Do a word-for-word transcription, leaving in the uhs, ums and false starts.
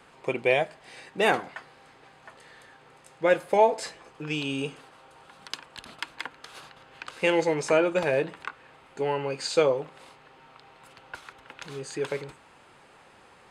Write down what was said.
put it back. Now, by default, the panels on the side of the head go on like so. Let me see if I can